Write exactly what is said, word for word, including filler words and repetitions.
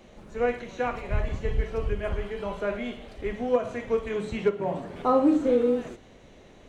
C'est vrai que Richard, il réalise quelque chose de merveilleux dans sa vie, et vous, à ses côtés aussi, je pense. Ah oui, c'est...